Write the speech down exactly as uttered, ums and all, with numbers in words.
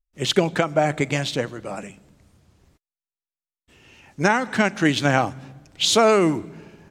It's going to come back against everybody. And our country's now so